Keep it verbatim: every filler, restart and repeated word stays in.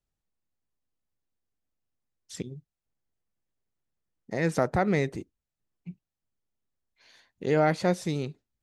Sim, é exatamente. Eu acho assim.